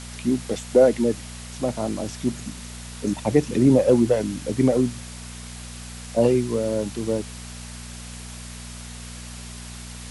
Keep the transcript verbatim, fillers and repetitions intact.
كيوب، بس ده اجنبي. سمعت عن ايس كيوب؟ الحاجات القديمه قوي بقى، القديمه قوي. ايوه، انتوا بقى.